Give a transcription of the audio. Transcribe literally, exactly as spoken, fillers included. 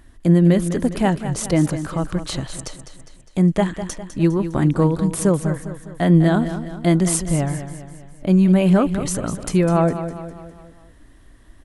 In the midst of the cavern stands a copper chest. In that you will find gold and silver, enough and to spare, and you may help yourself to your heart.